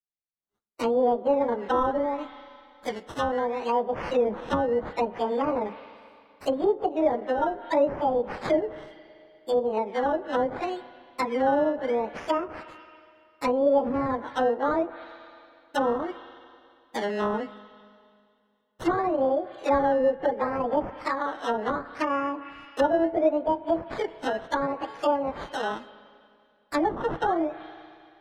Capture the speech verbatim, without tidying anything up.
and you were given a burden to determine that able to how you spent your money. It used to be a great Osage truth, meaning a great mercy, a rule to accept, and you would have a right or a wrong. Finally, whether you could buy this car or that car, whether you could even get this toothpaste on at the corner store. And this is when